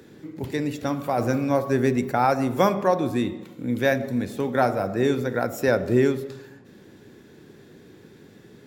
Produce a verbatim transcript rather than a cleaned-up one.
porque nós estamos fazendo o nosso dever de casa e vamos produzir. O inverno começou, graças a Deus, agradecer a Deus.